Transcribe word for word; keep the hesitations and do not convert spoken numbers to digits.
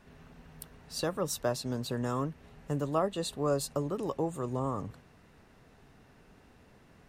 Several specimens are known, and the largest was a little over long.